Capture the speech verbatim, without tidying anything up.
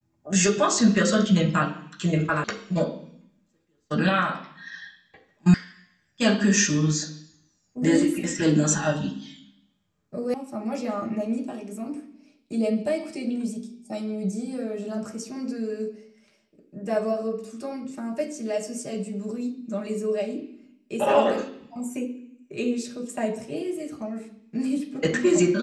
Je pense une personne qui n'aime pas, qui n'aime pas la... Bon, là, quelque chose, oui, des étincelles dans sa vie. Ouais, enfin moi j'ai un ami par exemple, il aime pas écouter de musique. Enfin il me dit euh, j'ai l'impression de d'avoir tout le temps, enfin en fait il l'associe à du bruit dans les oreilles et ça Oh, m'empêche de penser. Et je trouve ça très étrange, mais je peux c'est très comprendre. étrange.